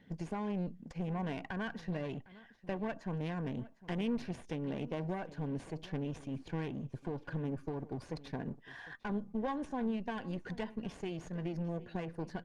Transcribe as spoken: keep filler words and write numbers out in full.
the design team on it, and actually they worked on the A M I, and interestingly they worked on the Citroen E C three, the forthcoming affordable Citroen. And once I knew that, you could definitely see some of these more playful, t